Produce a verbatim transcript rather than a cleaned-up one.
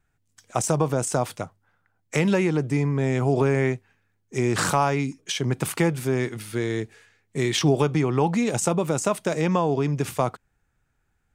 הסבא והסבתא. אין לילדים הורה חי שמתפקד ו... ו... שהוא הורה ביולוגי, הסבא והסבתא הם ההורים דה פקטו.